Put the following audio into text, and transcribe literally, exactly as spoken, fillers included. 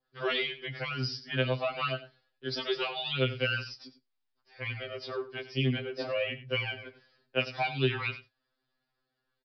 right? Because, you know, if I'm not, if somebody's not willing to invest ten minutes or fifteen minutes, right, then that's probably a red.